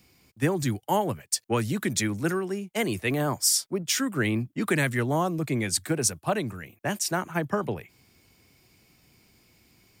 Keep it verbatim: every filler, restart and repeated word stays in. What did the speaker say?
They'll do all of it, while you can do literally anything else. With TruGreen, you can have your lawn looking as good as a putting green. That's not hyperbole.